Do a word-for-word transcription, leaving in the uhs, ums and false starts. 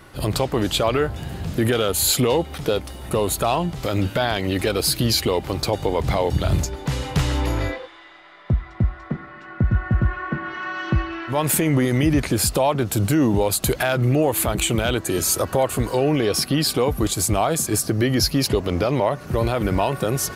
On top of each other, you get a slope that goes down, and bang, you get a ski slope on top of a power plant. One thing we immediately started to do was to add more functionalities. Apart from only a ski slope, which is nice, it's the biggest ski slope in Denmark. We don't have any mountains.